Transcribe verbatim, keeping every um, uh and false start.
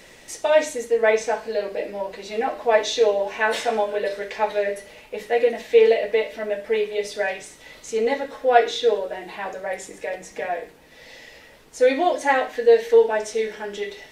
Spices the race up a little bit more because you're not quite sure how someone will have recovered, if they're going to feel it a bit from a previous race. So you're never quite sure then how the race is going to go. So we walked out for the four by two hundred